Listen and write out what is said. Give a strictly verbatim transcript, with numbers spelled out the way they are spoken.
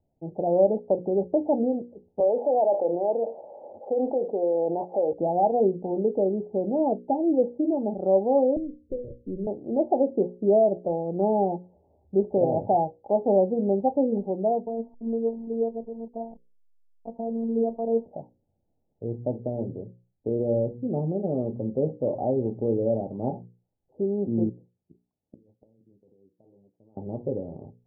administradores, porque después también podés llegar a tener gente que, no sé, que agarra y publica y dice, no, tal vecino me robó esto, y no, no sabés si es cierto o no, viste, claro. O sea, cosas así, mensajes infundados, puede ser un lío, un lío que te meta, o sea, en un lío por eso. Exactamente, pero sí, más o menos con todo esto algo puede llegar a armar. Sí, y, sí. Y, y, y, y, y, y, y, y, ¿no? Pero